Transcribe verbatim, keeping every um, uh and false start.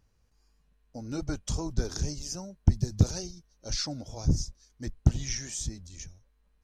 Hon nebeut traoù da reiziañ pe da dreiñ a chom c'hoazh, met plijus eo dija.